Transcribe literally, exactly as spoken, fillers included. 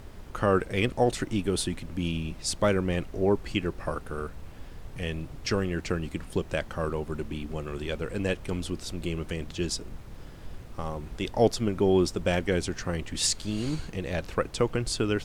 card and alter ego, so you could be Spider-Man or Peter Parker. And during your turn, you could flip that card over to be one or the other. And that comes with some game advantages. Um, the ultimate goal is the bad guys are trying to scheme and add threat tokens to their